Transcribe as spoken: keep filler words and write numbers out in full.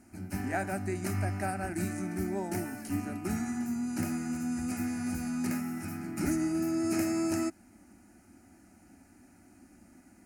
やがて豊かなリズムを刻む。